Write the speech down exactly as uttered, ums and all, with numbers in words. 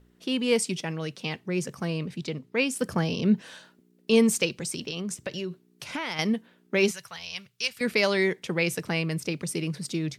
habeas, you generally can't raise a claim if you didn't raise the claim in state proceedings, but you can raise the claim if your failure to raise the claim in state proceedings was due to